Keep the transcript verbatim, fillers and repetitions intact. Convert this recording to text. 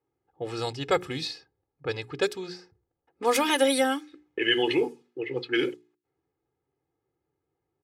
On vous en dit pas plus. Bonne écoute à tous. Bonjour Adrien. Eh bien bonjour, bonjour à tous les deux.